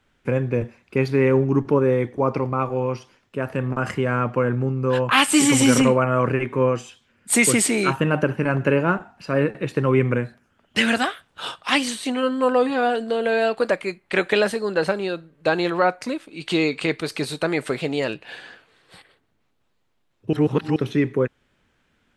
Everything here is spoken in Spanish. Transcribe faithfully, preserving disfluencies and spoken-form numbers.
diferente, que es de un grupo de cuatro magos que hacen magia por el mundo Ah, sí, y sí, como sí, que sí. roban a los ricos. Sí, sí, Pues sí. hacen la tercera entrega, sale este noviembre. ¿De verdad? Ay, eso sí, no, no lo había, no lo había dado cuenta, que creo que en la segunda salió Daniel Radcliffe y que, que pues que eso también fue genial. Justo, justo, sí, pues